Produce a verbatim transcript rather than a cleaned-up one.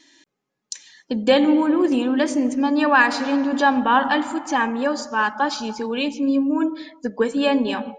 Ddan Mulud, ilul ass n tmanya u ɛecrin duǧember alef u ttɛemya u sebeɛṭac, di Tewrirt Mimun deg At Yanni.